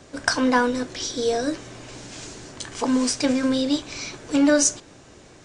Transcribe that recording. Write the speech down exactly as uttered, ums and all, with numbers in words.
come down up here. For most of you maybe, Windows